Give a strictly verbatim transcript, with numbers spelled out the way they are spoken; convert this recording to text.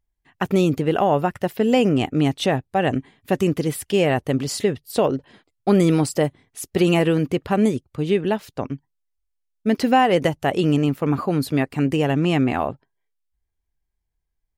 Att ni inte vill avvakta för länge med att köpa den för att inte riskera att den blir slutsåld och ni måste springa runt i panik på julafton. Men tyvärr är detta ingen information som jag kan dela med mig av.